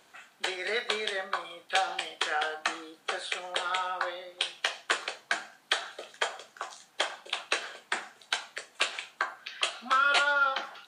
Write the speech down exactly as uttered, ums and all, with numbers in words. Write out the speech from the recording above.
धीरे धीरे मीठा मीठा गीत सुनावे। मारा